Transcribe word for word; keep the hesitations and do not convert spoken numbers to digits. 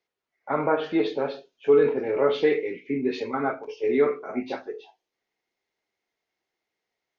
Ambas fiestas suelen celebrarse el fin de semana posterior a dicha fecha.